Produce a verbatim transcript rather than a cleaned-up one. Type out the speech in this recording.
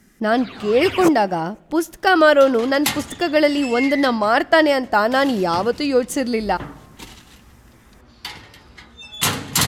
ನಾನ್ ಕೇಳ್ಕೊಂಡಾಗ ಪುಸ್ತಕ ಮಾರೋನು ನನ್ ಪುಸ್ತಕಗಳಲ್ಲಿ ಒಂದನ್ನ ಮಾರ್ತಾನೆ ಅಂತ ನಾನ್ ಯಾವತ್ತೂ ಯೋಚಿಸಿರ್ಲಿಲ್ಲ.